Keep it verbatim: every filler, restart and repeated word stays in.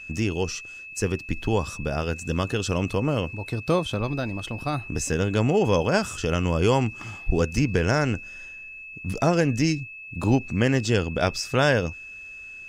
די, ראש צוות פיתוח בארץ דה מרקר. שלום תומר. בוקר טוב, שלום דני, מה שלומך? בסדר גמור, והאורח שלנו היום הוא עדי בלן, אר אנד די Group Manager באפס פלייר.